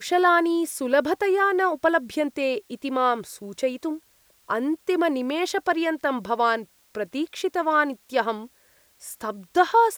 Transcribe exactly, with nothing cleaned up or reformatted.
कुशलानि सुलभतया न उपलभ्यन्ते इति मां सूचयितुं अन्तिमनिमेषपर्यन्तं भवान् प्रतीक्षितवान् इत्यहं स्तब्धः अस्मि।